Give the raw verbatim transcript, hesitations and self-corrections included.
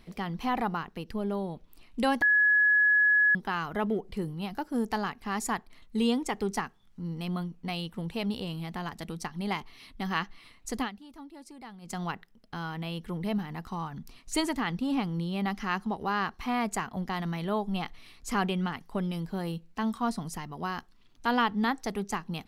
การแพร่ระบาดไปทั่วโลกโดยกล่าวระบุถึงเนี่ยก็คือตลาดค้าสัตว์เลี้ยงจตุจักรในเมืองในกรุงเทพนี่เองนะตลาดจตุจักรนี่แหละนะคะสถานที่ท่องเที่ยวชื่อดังในจังหวัดในกรุงเทพมหานครซึ่งสถานที่แห่งนี้นะคะเขาบอกว่าแพทย์จากองค์การอนามัยโลกเนี่ยชาวเดนมาร์กคนหนึ่งเคยตั้งข้อสงสัยบอกว่าตลาดนัดจตุจักรเนี่ย